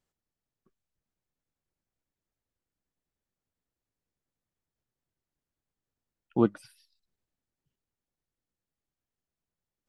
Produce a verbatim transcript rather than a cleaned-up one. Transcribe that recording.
ويجز.